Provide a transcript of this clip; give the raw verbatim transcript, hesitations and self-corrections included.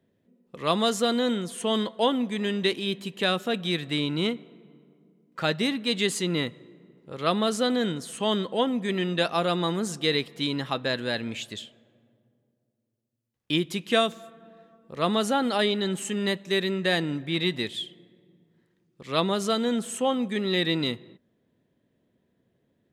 Ramazan'ın son on gününde itikafa girdiğini, Kadir Gecesini Ramazan'ın son on gününde aramamız gerektiğini haber vermiştir. İtikaf, Ramazan ayının sünnetlerinden biridir. Ramazan'ın son günlerini